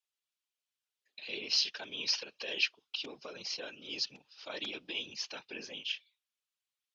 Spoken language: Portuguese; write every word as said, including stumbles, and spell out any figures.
É este caminho estratégico que o valencianismo faria bem em estar presente.